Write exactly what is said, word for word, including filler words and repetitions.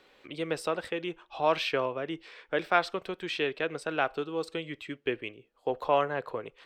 یه مثال خیلی هارشه ولی ولی فرض کن تو تو شرکت مثلا لپتاپ باز کن یوتیوب ببینی، خب کار نکنی،